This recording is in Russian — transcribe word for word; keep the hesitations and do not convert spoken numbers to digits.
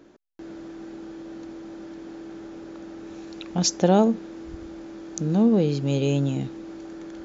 астрал новое измерение